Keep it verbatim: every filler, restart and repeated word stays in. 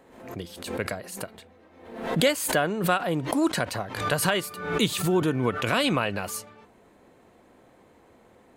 nicht begeistert. Gestern war ein guter Tag, das heißt, ich wurde nur dreimal nass.